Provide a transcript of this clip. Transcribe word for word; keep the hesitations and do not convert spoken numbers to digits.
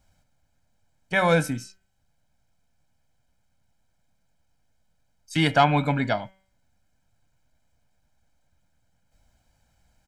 ¿Qué vos decís? Sí, estaba muy complicado.